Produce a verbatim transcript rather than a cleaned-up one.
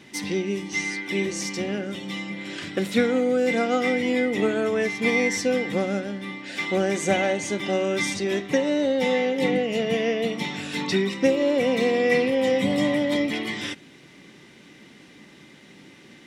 Peace, be still. And through it all you were with me, so what was I supposed to think, to think?